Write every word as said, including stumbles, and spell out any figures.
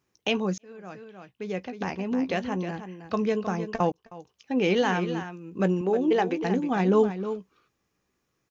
Em hồi xưa rồi, bây giờ các bạn em muốn trở thành, à, công dân toàn cầu, có nghĩa là mình muốn đi làm việc tại nước ngoài luôn.